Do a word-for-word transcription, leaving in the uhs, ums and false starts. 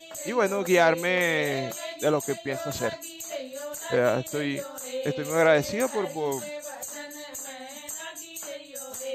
y bueno, guiarme de lo que pienso hacer. Eh, estoy, estoy muy agradecido por, por